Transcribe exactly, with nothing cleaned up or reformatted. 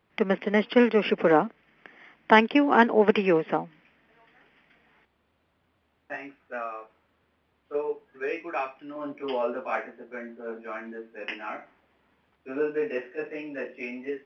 to Mister Nischal Joshipura. Thank you, and over to you, sir. Thanks. Uh, so, very good afternoon to all the participants who have joined this webinar. We will be discussing the changes